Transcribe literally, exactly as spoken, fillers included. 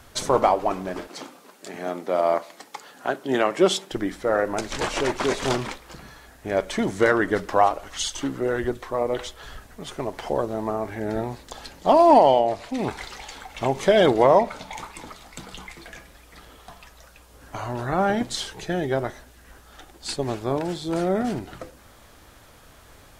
for about one minute. And, uh, I, you know, just to be fair, I might as well shake this one. Yeah, two very good products. Two very good products. I'm just going to pour them out here. Oh, hmm. Okay, well. All right. Okay, got a, some of those there. And